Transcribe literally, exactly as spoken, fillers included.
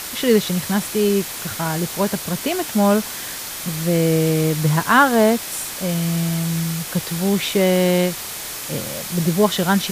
שלי זה שנכנסתי ככה לקרוא את הפרטים אתמול, ובהארץ כתבו שבדיווח שרן